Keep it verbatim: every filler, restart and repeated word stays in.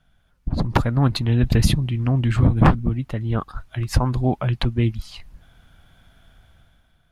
Son prénom est une adaptation du nom du joueur de football italien Alessandro Altobelli.